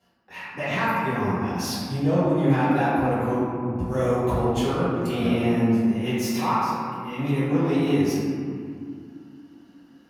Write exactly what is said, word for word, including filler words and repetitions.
They have to get on this. You know, when you have that quote unquote "bro culture" and it's toxic. I mean, it really is.